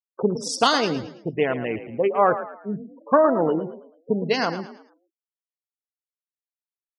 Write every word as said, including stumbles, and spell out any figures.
consigned to damnation. They are eternally condemned